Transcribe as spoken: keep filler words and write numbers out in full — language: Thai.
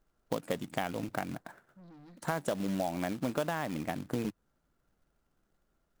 กฎกติการ่วมกันอ่ะถ้าจากมุมมองนั้นมันก็ได้เหมือนกันคือ